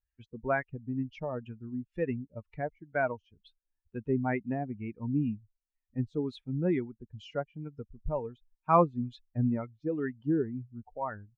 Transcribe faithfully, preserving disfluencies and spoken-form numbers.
Mister Black had been in charge of the refitting of captured battleships that they might navigate Omi, and so was familiar with the construction of the propellers, housings, and the auxiliary gearing required.